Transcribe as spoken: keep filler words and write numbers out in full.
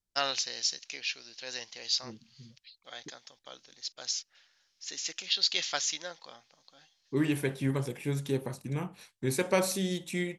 Ah, c'est quelque chose de très intéressant. Ouais, quand on parle de l'espace, c'est c'est quelque chose qui est fascinant, quoi. Donc, ouais. Oui, effectivement, c'est quelque chose qui est fascinant. Je ne sais pas si tu,